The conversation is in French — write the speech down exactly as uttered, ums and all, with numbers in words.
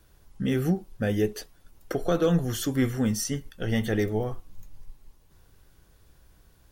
Mais vous, Mahiette, pourquoi donc vous sauvez-vous ainsi, rien qu'à les voir?